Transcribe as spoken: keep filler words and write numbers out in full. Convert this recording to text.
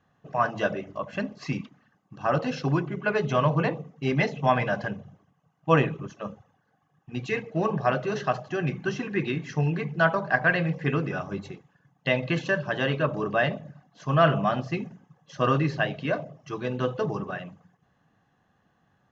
পাঞ্জাবে, option C. ভারতের সবুজ বিপ্লবের জনক হলেন এম এস স্বামীনাথন। পরের প্রশ্ন, নিচের কোন ভারতীয় শাস্ত্রীয় নৃত্যশিল্পীকে সঙ্গীত নাটক একাডেমি ফেলো দেওয়া হয়েছে? ট্যাঙ্কেশ্বর হাজারিকা বরবায়েন, সোনাল মানসিং, সরোদি সাইকিয়া, যোগেন দত্ত বরবায়েন।